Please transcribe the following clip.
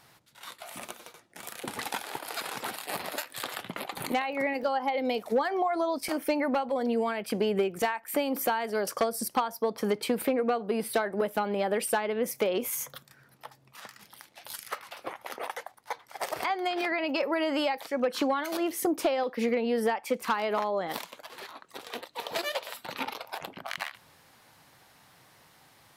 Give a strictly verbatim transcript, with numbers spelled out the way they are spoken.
Now you're going to go ahead and make one more little two finger bubble, and you want it to be the exact same size or as close as possible to the two finger bubble you started with on the other side of his face. And then you're going to get rid of the extra, but you want to leave some tail because you're going to use that to tie it all in.